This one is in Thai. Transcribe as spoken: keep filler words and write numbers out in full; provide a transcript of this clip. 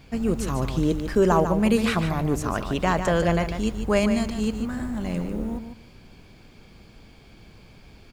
ก็หยุดเสาร์อาทิตย์คือเราก็ไม่ได้ทำงานหยุดเสาร์อาทิตย์อะเจอกันอาทิตย์เว้นอาทิตย์มากอะไร